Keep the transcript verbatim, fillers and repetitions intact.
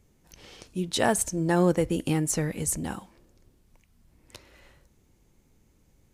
You just know that the answer is no.